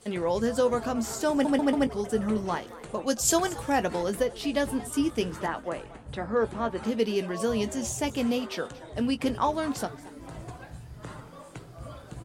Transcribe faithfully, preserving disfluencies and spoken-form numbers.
year-old has overcome so many obstacles in her life. But what's so incredible is that she doesn't see things that way. To her, positivity and resilience is second nature, and we can all learn something.